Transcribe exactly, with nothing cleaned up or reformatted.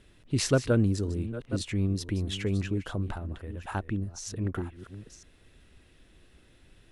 He slept uneasily, his dreams being strangely compounded of happiness and grief.